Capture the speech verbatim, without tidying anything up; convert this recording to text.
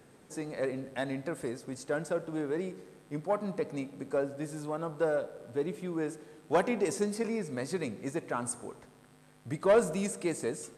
An interface, which turns out to be a very important technique, because this is one of the very few ways. What it essentially is measuring is a transport. Because these cases